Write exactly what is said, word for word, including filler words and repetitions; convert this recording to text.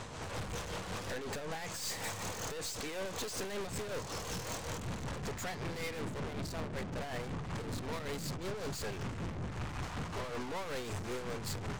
Ernie Kovacs, Biff Steele, just to name a few. The Trenton native we're going to celebrate today is Maury Muhlenson, or Maury Muhlenson.